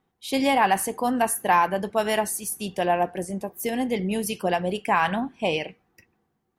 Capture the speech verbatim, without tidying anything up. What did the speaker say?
Sceglierà la seconda strada dopo aver assistito alla rappresentazione del musical americano "Hair".